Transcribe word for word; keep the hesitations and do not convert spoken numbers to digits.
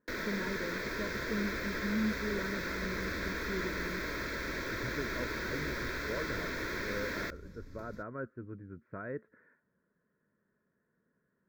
beneide. Ich glaube, ich bin noch nie so lange bei einem einzigen Spiel gewesen. Ich hatte es auch eigentlich nicht vorgehabt. Das war damals ja so diese Zeit,